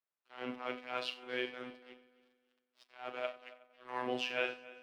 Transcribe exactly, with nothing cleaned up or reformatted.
Podcast related to stab at paranormal shit.